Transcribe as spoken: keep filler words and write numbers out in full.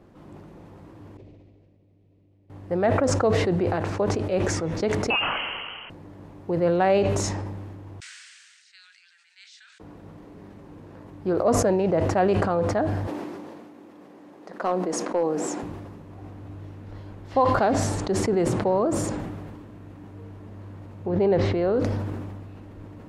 The microscope should be at forty x objective with a light field illumination. You'll also need a tally counter to count the spores. Focus to see the spores within a field.